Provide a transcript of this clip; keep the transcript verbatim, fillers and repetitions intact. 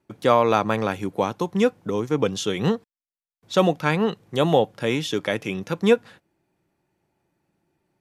được cho là mang lại hiệu quả tốt nhất đối với bệnh suyễn. Sau một tháng, nhóm một thấy sự cải thiện thấp nhất